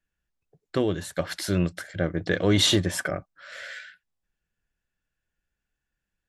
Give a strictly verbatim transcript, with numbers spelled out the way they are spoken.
どうですか普通のと比べて。美味しいですか？